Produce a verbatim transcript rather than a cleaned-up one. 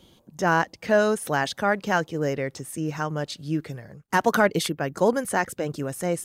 dot co slash card calculator to see how much you can earn. Apple Card issued by Goldman Sachs Bank U S A,